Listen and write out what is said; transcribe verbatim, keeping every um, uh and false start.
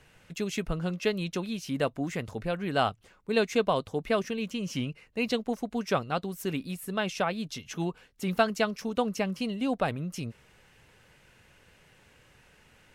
就是彭亨珍妮州议席的补选投票日了。为了确保投票顺利进行，内政部副部长纳杜斯里伊斯麦沙伊指出，警方将出动将近六百名警